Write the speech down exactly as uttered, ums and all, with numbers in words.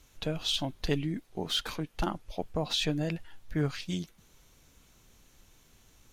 Les sénateurs sont élus au scrutin proportionnel plurinominal.